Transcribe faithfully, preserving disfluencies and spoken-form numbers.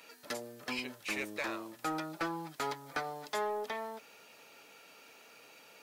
Shift, shift down.